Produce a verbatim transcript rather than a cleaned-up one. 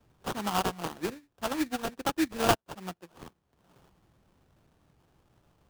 sama orang lain kalau hubungan kita tuh jelas sama Tuhan.